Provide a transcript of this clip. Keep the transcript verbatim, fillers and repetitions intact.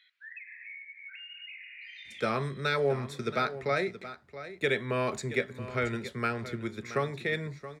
Done. Now on to the back plate. Get it marked and get the components mounted with the trunk in.